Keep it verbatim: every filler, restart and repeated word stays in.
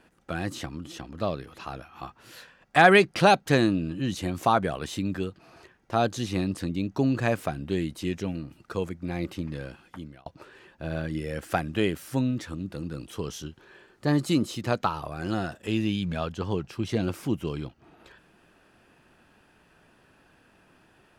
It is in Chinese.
本来想不想不到的有他的啊。Eric Clapton 日前发表了新歌，他之前曾经公开反对接种 COVID 十九 的疫苗，呃，也反对封城等等措施。但是近期他打完了 A Z 疫苗之后，出现了副作用。